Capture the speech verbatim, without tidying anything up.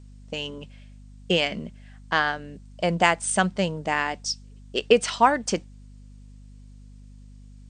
thing in. Um, and that's something that it's hard to